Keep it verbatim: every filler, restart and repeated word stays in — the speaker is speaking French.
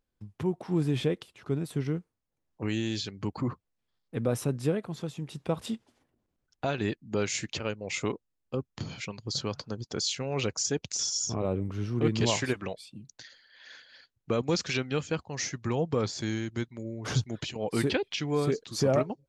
beaucoup aux échecs. Tu connais ce jeu? Oui, j'aime beaucoup. Eh bah, ça te dirait qu'on se fasse une petite partie? Allez, bah je suis carrément chaud. Hop, je viens de recevoir ton invitation, j'accepte. Voilà, donc je joue les Ok, je noirs suis les cette blancs. fois-ci. Bah moi, ce que j'aime bien faire quand je suis blanc, bah c'est mettre mon, juste mon pion en C'est, E quatre, tu vois, c'est, tout c'est, a- simplement.